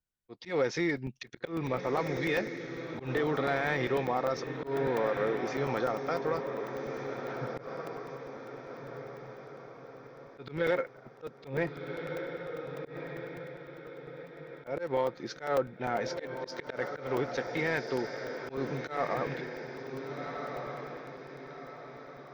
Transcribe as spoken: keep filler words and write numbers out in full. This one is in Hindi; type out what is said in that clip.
होती है वैसी टिपिकल मसाला मूवी है। गुंडे उड़ रहे हैं, हीरो मार रहा है सबको, और इसी में मजा आता है थोड़ा। तो तुम्हें अगर तो तुम्हें अरे बहुत इसका ना, इसके इसके डायरेक्टर रोहित शेट्टी हैं, तो वो उनका